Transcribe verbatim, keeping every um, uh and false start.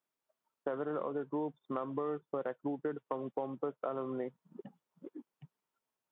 Several of the troupe's members were recruited from Compass alumni.